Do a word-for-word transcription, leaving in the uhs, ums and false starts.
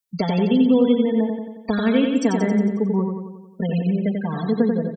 Diving ബോർഡിൽ നിന്ന് താഴേക്ക് ചാടാൻ നിൽക്കുമ്പോൾ പ്രേമിയുടെ കാലുകൾ വരും.